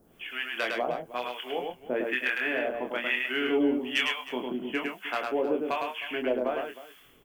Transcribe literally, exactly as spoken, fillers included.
Je suis Jacques, phase trois. Ça a été donné accompagné de Via Construction. À la troisième phase, chemin d'Albert.